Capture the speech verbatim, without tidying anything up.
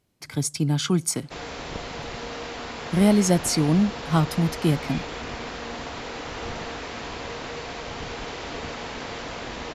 Christina Schulze. Realisation Hartmut Gerken.